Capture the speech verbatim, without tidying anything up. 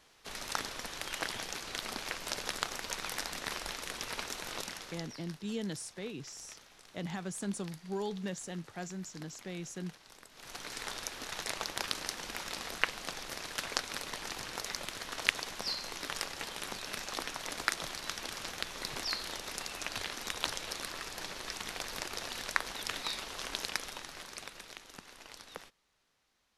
And, and be in a space and have a sense of worldness and presence in a space. And